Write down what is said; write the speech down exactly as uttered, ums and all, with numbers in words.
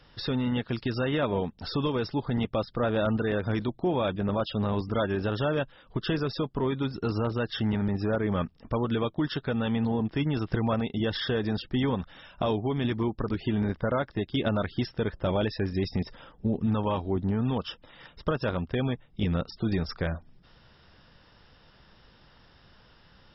Сёння некалькі заяваў. Судовыя слуханні па справе Андрэя Гайдукова, абвінавачанага ў здрадзе дзяржаве, хутчэй за ўсё пройдуць за зачыненымі дзвярыма. Паводле Вакульчыка, на мінулым тыдні затрыманы яшчэ адзін шпіён, а ў Гомелі быў прадухілены тэракт, які анархісты рыхтаваліся здзейсніць у навагоднюю ноч. З працягам тэмы Інна Студзінская.